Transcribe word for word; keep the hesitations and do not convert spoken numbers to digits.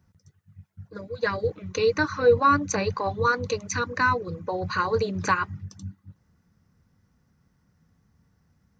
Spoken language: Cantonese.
老友唔記得去灣仔港灣徑參加緩步跑練習